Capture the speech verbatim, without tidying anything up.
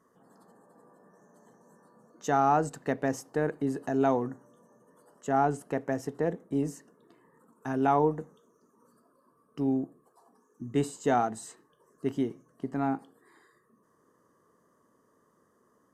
charged capacitor is allowed charged capacitor is allowed to discharge। देखिए कितना